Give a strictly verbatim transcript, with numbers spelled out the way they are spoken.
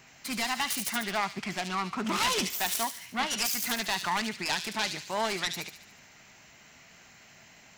See, Dad, I've actually turned it off because I know I'm cooking right. something special. Right. You forget to turn it back on, you're preoccupied, you're full, you're ready to take it.